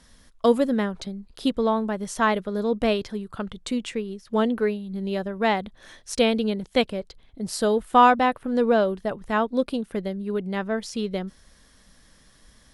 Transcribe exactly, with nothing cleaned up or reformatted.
Over the mountain, keep along by the side of a little bay till you come to two trees, one green and the other red, standing in a thicket, and so far back from the road that without looking for them you would never see them.